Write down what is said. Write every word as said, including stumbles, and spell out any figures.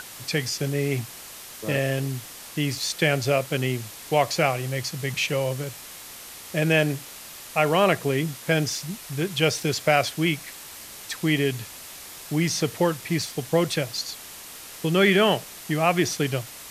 He takes the knee, right. and he stands up and he walks out. He makes a big show of it. And then, ironically, Pence, th- just this past week, tweeted, "We support peaceful protests." Well, no, you don't. You obviously don't.